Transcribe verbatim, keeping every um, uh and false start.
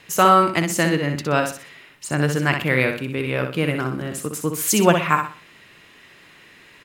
song and send it in to us. Send us in that karaoke video. Get in on this. Let's let's see what happens.